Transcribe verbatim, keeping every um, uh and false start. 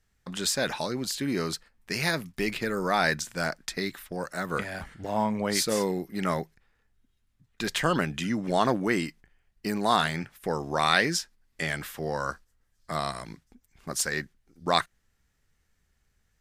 I've just said, Hollywood studios, they have big hitter rides that take forever. Yeah, long waits. So, you know, determine, do you want to wait in line for Rise and for, um, let's say, Rock